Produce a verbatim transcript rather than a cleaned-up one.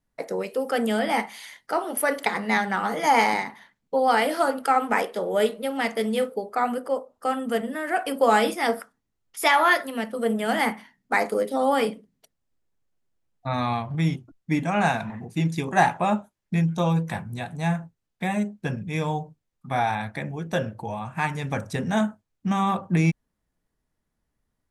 bảy tuổi tôi còn nhớ là có một phân cảnh nào nói là cô ấy hơn con bảy tuổi, nhưng mà tình yêu của con với cô con vẫn rất yêu cô ấy sao sao á, nhưng mà tôi vẫn nhớ là bảy tuổi thôi. Ờ, vì vì đó là một bộ phim chiếu rạp á, nên tôi cảm nhận nha, cái tình yêu và cái mối tình của hai nhân vật chính á, nó đi